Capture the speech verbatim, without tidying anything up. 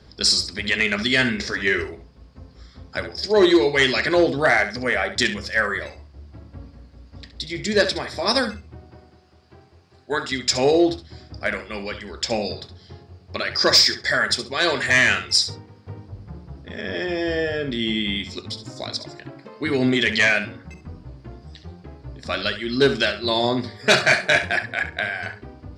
This is the beginning of the end for you. I will throw you away like an old rag the way I did with Ariel. Did you do that to my father? Weren't you told? I don't know what you were told, but I crushed your parents with my own hands. And he flips, flies off again. We will meet again. If I let you live that long.